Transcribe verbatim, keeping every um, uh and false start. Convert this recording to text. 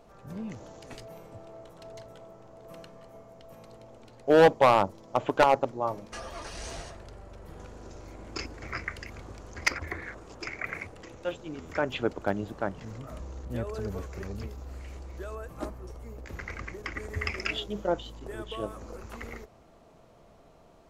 Опа! АФК от облавы. Подожди, не заканчивай пока, не заканчивай. Нет, ты не можешь проводить. Ты ж не прав сидеть, ничего.